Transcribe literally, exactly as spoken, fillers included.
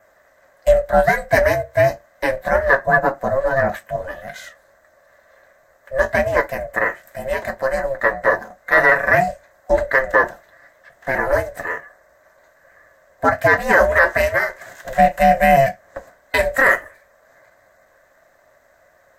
Imprudentemente entró en la cueva por uno de los túneles. No tenía que entrar, tenía que poner un candado. Cada rey un candado, pero no entrar. Porque había una pena de que de entrar.